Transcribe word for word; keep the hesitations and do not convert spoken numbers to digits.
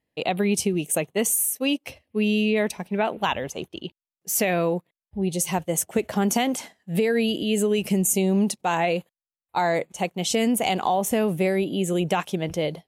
every two weeks. Like this week, we are talking about ladder safety. So we just have this quick content, very easily consumed by our technicians and also very easily documented